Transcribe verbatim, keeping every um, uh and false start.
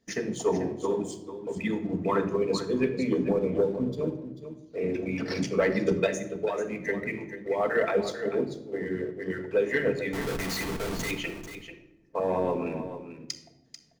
So those of you who want to join us physically, you're more than welcome to. And we, we provide you the best quality drinking water, ice cold, for your, for your pleasure as you, as you see the presentation. Um,